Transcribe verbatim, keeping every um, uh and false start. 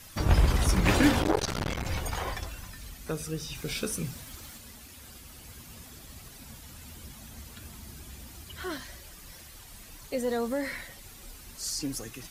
Hast du Mittel? Das ist richtig beschissen. Is it over? Seems like it.